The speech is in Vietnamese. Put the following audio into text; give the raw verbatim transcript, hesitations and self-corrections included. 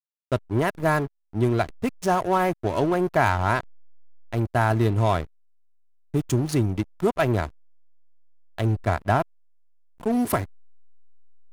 Tật nhát gan nhưng lại thích ra oai của ông anh cả. Anh ta liền hỏi: thế chúng rình định cướp anh à? Anh cả đáp: không phải